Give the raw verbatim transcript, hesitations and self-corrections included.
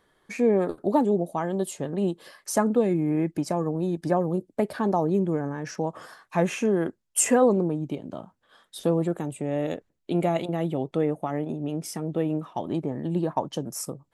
是我感觉我们华人的权利，相对于比较容易、比较容易被看到的印度人来说，还是缺了那么一点的。所以我就感觉应该应该有对华人移民相对应好的一点利好政策。